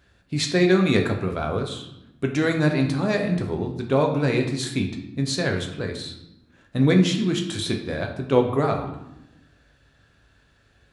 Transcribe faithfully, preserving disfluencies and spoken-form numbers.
He stayed only a couple of hours, but during that entire interval the dog lay at his feet in Sarah's place, and when she wished to sit there, the dog growled.